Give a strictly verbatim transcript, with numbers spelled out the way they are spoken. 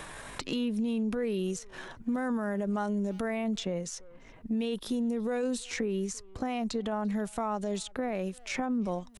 evening breeze murmured among the branches, making the rose trees planted on her father's grave tremble.